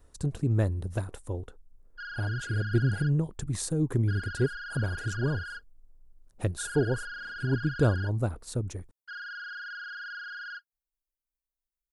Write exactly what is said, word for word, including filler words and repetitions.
instantly mend that fault, and she had bidden him not to be so communicative about his wealth. Henceforth he would be dumb on that subject.